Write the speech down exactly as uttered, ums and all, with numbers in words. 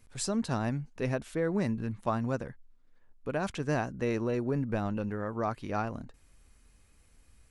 For some time they had fair wind and fine weather, but after that they lay windbound under a rocky island.